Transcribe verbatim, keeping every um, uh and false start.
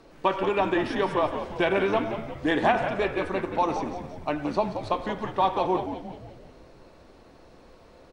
particularly on the issue of uh, terrorism, there has to be a definite policy. And some, some people talk about